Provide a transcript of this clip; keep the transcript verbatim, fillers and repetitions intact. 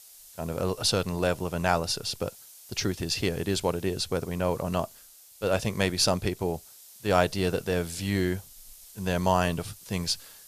kind of a, a certain level of analysis. But the truth is here. It is what it is, whether we know it or not. But I think maybe some people, the idea that their view in their mind of things